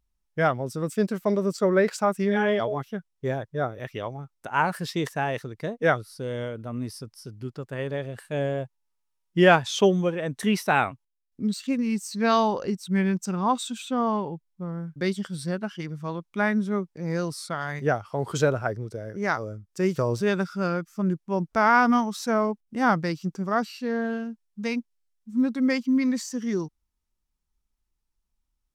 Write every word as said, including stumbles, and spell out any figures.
Ja, want wat vindt u ervan dat het zo leeg staat hier? Ja, jammer. Ja, ja, echt jammer. Het aangezicht eigenlijk, hè? Ja. Dus, uh, dan is het, doet dat heel erg uh, ja, somber en triest aan. Misschien iets wel iets met een terras of zo. Of uh, een beetje gezellig. In ieder geval het plein is ook heel saai. Ja, gewoon gezelligheid moet er. Ja, een beetje gezellig uh, van die plantanen of zo. Ja, een beetje een terrasje. Denk, of het een beetje minder steriel.